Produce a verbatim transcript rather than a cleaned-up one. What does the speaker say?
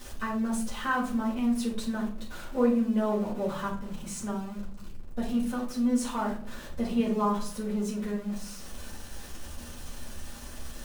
I must have my answer tonight, or you know what will happen, he snarled. But he felt in his heart that he had lost through his eagerness.